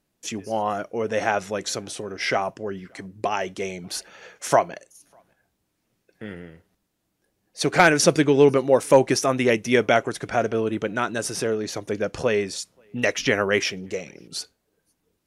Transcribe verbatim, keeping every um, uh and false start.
you want, or they have like some sort of shop where you can buy games from it. Mm-hmm. So kind of something a little bit more focused on the idea of backwards compatibility, but not necessarily something that plays next generation games.